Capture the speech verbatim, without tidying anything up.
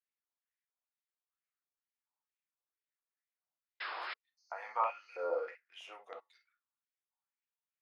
عايزين بقى ال الجوكر وكده.